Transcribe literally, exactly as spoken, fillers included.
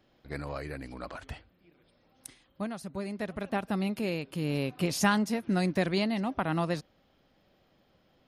que no va a ir a ninguna parte. Bueno, se puede interpretar también que, que, que Sánchez no interviene, ¿no? Para no des